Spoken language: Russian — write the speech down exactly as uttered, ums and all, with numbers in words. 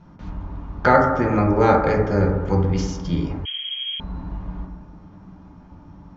Как ты могла это подвести?